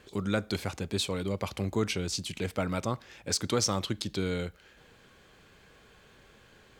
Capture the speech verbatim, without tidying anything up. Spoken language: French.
Au-delà de te faire taper sur les doigts par ton coach euh, si tu te lèves pas le matin, est-ce que toi c'est un truc qui te